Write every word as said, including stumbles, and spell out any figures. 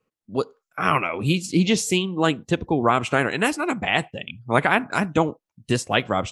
what I don't know. He's he just seemed like typical Rob Schneider, and that's not a bad thing. Like I I don't dislike Rob